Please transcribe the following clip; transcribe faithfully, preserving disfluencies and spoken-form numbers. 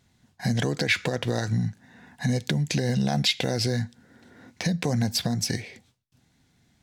Ein roter Sportwagen, eine dunkle Landstraße, Tempo hundertzwanzig.